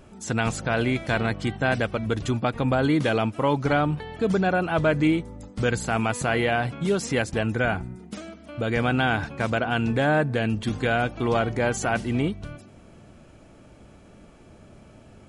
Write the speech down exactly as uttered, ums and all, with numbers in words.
Senang sekali karena kita dapat berjumpa kembali dalam program Kebenaran Abadi bersama saya, Yosias Dandra. Bagaimana kabar Anda dan juga keluarga saat ini?